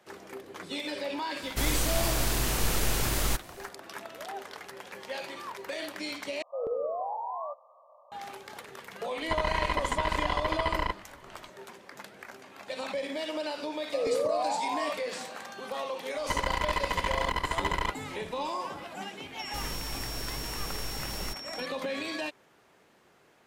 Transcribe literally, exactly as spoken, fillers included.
Γίνεται μάχη πίσω για την πέμπτη και πολύ ωραία η προσπάθεια όλων και θα περιμένουμε να δούμε και τις πρώτες γυναίκες που θα ολοκληρώσουν τα πέντε χιλιόμετρα. Εδώ με το πενήντα